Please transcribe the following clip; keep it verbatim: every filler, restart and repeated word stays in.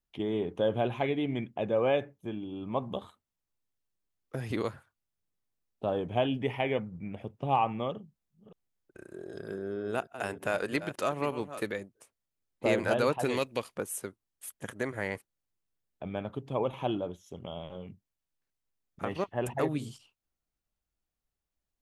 اوكي، طيب هل الحاجة دي من ادوات المطبخ؟ ايوه. طيب هل دي حاجة بنحطها على النار؟ لا، انت ليه بتقرب وبتبعد؟ هي من طيب هل ادوات الحاجة، المطبخ بس بتستخدمها يعني. اما انا كنت هقول حلة بس ما. ماشي، هل قربت الحاجة دي، قوي.